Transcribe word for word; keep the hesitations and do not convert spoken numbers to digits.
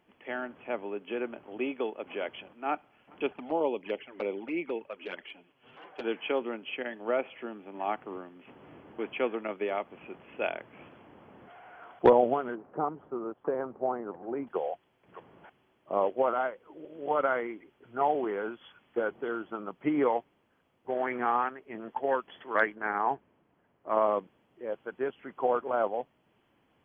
parents have a legitimate legal objection, not just a moral objection, but a legal objection to their children sharing restrooms and locker rooms with children of the opposite sex? Well, when it comes to the standpoint of legal, uh, what I what I know is that there's an appeal going on in courts right now uh, at the district court level,